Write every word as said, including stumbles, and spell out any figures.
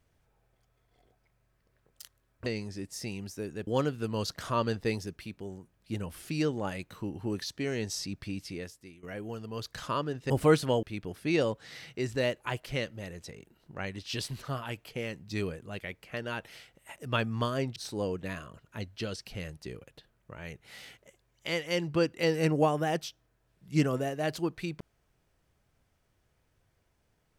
things, it seems that, that one of the most common things that people, you know, feel like who, who experience C P T S D, right? One of the most common things, well, first of all, people feel is that I can't meditate, right? It's just not, I can't do it. Like I cannot, my mind slow down. I just can't do it, right? And, and, but, and, and while that's, you know, that, that's what people